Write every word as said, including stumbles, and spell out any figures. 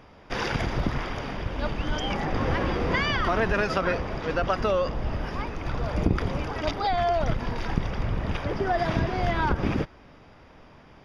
Pare dire sabi, may dapat to. No puedo.